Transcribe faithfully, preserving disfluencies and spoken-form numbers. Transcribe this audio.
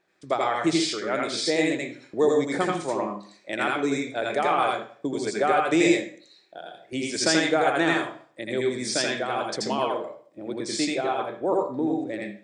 about our history, understanding where we come from. And I believe a God who was a God then, uh, he's the same God now, and he'll be the same God tomorrow. And we can see God work, move, and